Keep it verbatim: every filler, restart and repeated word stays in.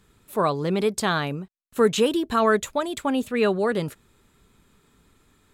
For a limited time, for J D Power twenty twenty-three award information,